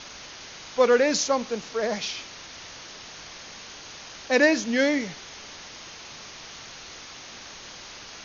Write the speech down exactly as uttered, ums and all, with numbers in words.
But it is something fresh. It is new.